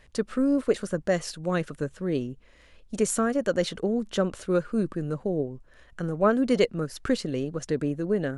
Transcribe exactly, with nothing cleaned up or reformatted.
To prove which was the best wife of the three, he decided that they should all jump through a hoop in the hall, and the one who did it most prettily was to be the winner.